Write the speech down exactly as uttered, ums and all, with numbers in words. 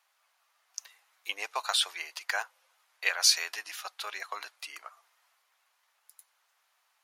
In epoca sovietica era sede di fattoria collettiva.